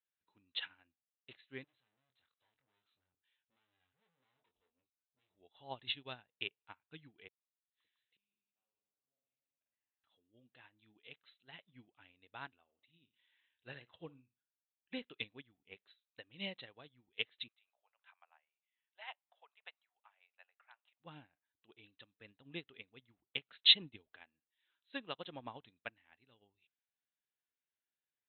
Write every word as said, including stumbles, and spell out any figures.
คุณชาญ Experience Designer จาก Thoughtworks นะครับมาร่วมเมาส์กับผมในหัวข้อที่ชื่อว่าเอะอะก็ ยู เอ็กซ์ ของวงการ ยู เอ็กซ์ และ ยู ไอ ในบ้านเราที่หลายๆคนเรียกตัวเองว่า ยู เอ็กซ์ แต่ไม่แน่ใจว่า ยู เอ็กซ์ จริงๆควรต้องทำอะไรและคนที่เป็น ยู ไอ หลายๆครั้งคิดว่าตัวเองจำเป็นต้องเรียกตัวเองว่า ยู เอ็กซ์ เช่นเดียวกันซึ่งเราก็จะมาเมาส์ถึงปัญหาที่เรา